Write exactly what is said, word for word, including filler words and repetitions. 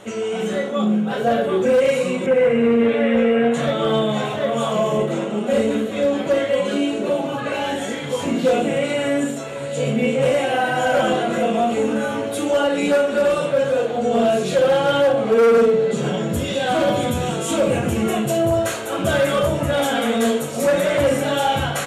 I love you, baby. Oh, come on, make me feel better. You go my guys, put your hands in the air. Come on, to all the other people, watch out. So that we never, I'm my own now. Where's I?